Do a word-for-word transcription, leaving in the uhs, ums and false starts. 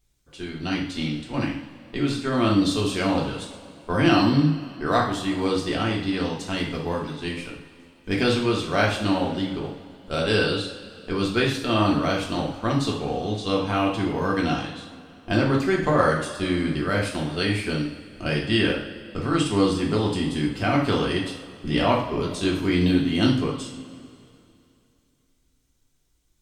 to nineteen twenty. He was a German sociologist. For him, bureaucracy was the ideal type of organization because it was rational legal. That is, it was based on rational principles of how to organize. And there were three parts to the rationalization idea. The first was the ability to calculate the outputs if we knew the inputs.